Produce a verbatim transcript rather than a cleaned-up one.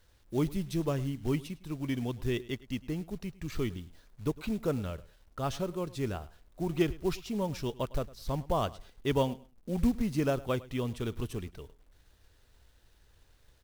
ঐতিহ্যবাহী বৈচিত্র্যগুলির মধ্যে একটি তেঙ্কুতিট্টু শৈলী, দক্ষিণ কন্নড়, কাসারগড় জেলা, কুর্গের পশ্চিম অংশ অর্থাৎ সম্পাজ এবং উডুপি জেলার কয়েকটি অঞ্চলে প্রচলিত।